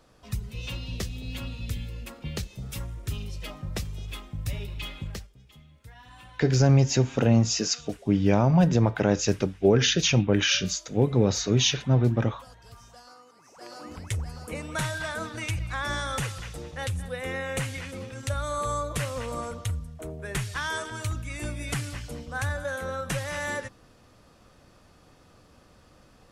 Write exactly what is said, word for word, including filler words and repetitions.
Как заметил Фрэнсис Фукуяма, демократия — это больше, чем большинство голосующих на выборах.